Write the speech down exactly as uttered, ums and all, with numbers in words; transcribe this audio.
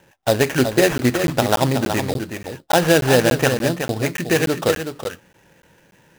Avec le piège détruit par l'armée de démons, Azazel intervient pour récupérer le col.